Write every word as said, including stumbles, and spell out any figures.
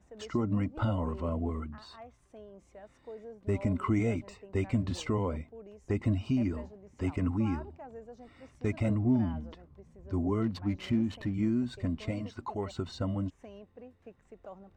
extraordinary power of our words. They can create, they can destroy, they can heal, they can heal, they can wound. The words we choose to use can change the course of someone's